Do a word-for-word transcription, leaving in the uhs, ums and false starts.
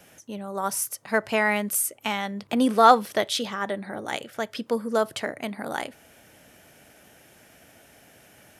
you know, lost her parents and any love that she had in her life, like people who loved her in her life.